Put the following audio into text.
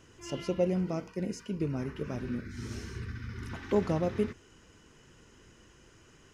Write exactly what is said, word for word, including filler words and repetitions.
सबसे पहले हम बात करें इसकी बीमारी के बारे में, तो गावा पित्त